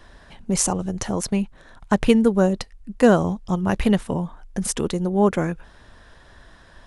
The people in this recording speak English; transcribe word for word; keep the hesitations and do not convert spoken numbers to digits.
Miss Sullivan tells me, I pinned the word girl on my pinafore and stood in the wardrobe.